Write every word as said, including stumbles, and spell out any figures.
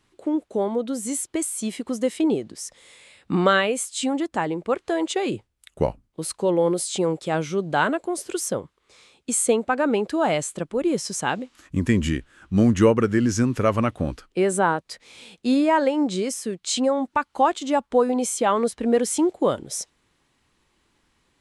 com cômodos específicos definidos. Mas tinha um detalhe importante aí. Qual? Os colonos tinham que ajudar na construção. E sem pagamento extra por isso, sabe? Entendi. Mão de obra deles entrava na conta. Exato. E, além disso, tinha um pacote de apoio inicial nos primeiros cinco anos.